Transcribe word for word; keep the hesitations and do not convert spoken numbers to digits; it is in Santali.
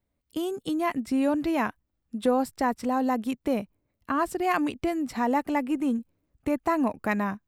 ᱤᱧ ᱤᱧᱟᱹᱜ ᱡᱤᱭᱚᱱ ᱨᱮᱭᱟᱜ ᱡᱚᱥ ᱪᱟᱪᱟᱞᱟᱣ ᱞᱟᱹᱜᱤᱫ ᱛᱮ ᱟᱸᱥ ᱨᱮᱭᱟᱜ ᱢᱤᱫᱴᱟᱝ ᱡᱷᱟᱞᱟᱠ ᱞᱟᱹᱜᱤᱫᱤᱧ ᱛᱮᱛᱟᱝᱼᱚᱜ ᱠᱟᱱᱟ ᱾